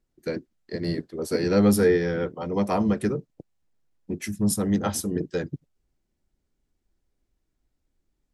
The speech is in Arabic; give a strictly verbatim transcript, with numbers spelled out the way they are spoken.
تاني. يعني بتبقى زي لعبة زي معلومات عامة كده، وتشوف مثلا مين أحسن من التاني.